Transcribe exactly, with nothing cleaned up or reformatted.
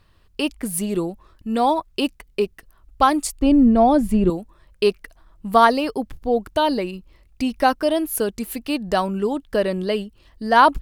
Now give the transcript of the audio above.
ਇੱਕ ਜ਼ੀਰੋ ਨੌਂ ਇੱਕ ਇੱਕ ਪੰਜ ਤਿੰਨ ਨੌਂ ਜ਼ੀਰੋ ਇੱਕ ਵਾਲੇ ਉਪਭੋਗਤਾ ਲਈ ਟੀਕਾਕਰਨ ਸਰਟੀਫਿਕੇਟ ਡਾਊਨਲੋਡ ਕਰਨ ਲਈ